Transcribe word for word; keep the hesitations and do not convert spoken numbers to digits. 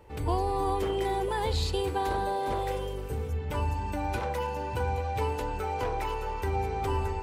ओम नमः शिवाय।